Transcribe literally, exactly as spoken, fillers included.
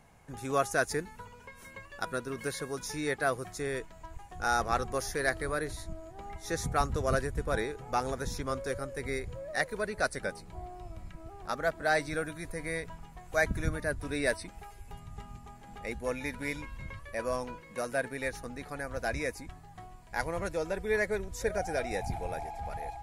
Viewers আছেন, আপনাদের উদ্দেশ্যে বলছি, এটা হচ্ছে ভারতবর্ষের একেবারে শেষ প্রান্ত বলা যেতে পারে। বাংলাদেশ সীমান্ত এখান থেকে একেবারেই কাছাকাছি। আমরা প্রায় জিরো ডিগ্রি থেকে কয়েক কিলোমিটার দূরেই আছি। এই পল্লীর বিল এবং জলদার বিলের সন্ধিক্ষণে আমরা দাঁড়িয়ে আছি। এখন আমরা জলদার বিলের একেবারে উৎসের কাছে দাঁড়িয়ে আছি বলা যেতে পারে।